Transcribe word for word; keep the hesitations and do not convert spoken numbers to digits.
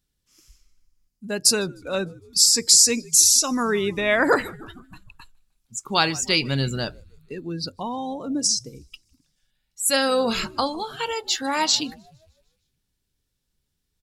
That's a, a succinct summary there. It's quite a statement, isn't it? It was all a mistake. So, a lot of trashy...